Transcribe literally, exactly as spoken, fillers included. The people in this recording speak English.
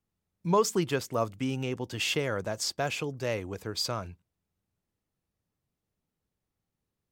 mostly just loved being able to share that special day with her son.